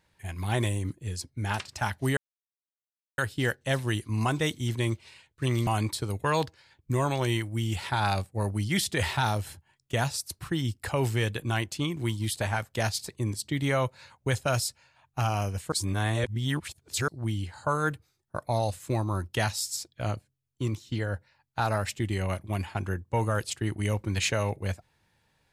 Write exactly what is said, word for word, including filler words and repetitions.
And my name is Matt Tack. We are here every Monday evening bringing on to the world. Normally we have, or we used to have guests pre-COVID nineteen. We used to have guests in the studio with us. Uh, the first we heard are all former guests uh, in here at our studio at one hundred Bogart Street. We opened the show with